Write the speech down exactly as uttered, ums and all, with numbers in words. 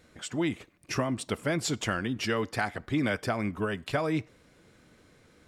next week. Trump's defense attorney, Joe Tacopina, telling Greg Kelly